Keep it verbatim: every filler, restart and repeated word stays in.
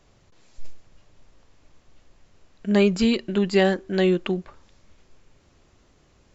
найди дудя на ютуб